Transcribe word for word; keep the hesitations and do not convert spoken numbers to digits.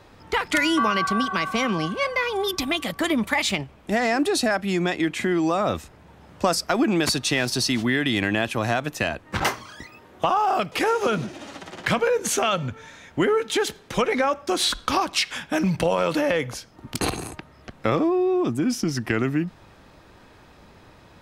Doctor E wanted to meet my family, and I need to make a good impression. Hey, I'm just happy you met your true love. Plus, I wouldn't miss a chance to see Weirdy in her natural habitat. Ah, Kevin! Come in, son. We were just putting out the scotch and boiled eggs. Oh, this is gonna be